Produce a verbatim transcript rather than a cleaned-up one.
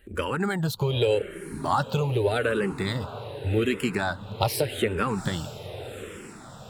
Government స్కూల్లో బాత్రూంలు వాడాలంటే మురికిగా, అసహ్యంగా ఉంటాయి.